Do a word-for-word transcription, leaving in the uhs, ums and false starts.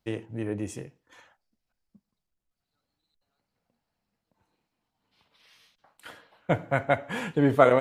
Sì, direi di sì. Devi fare